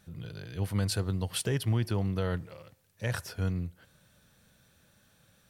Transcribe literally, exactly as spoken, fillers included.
Heel veel mensen hebben nog steeds moeite om daar echt hun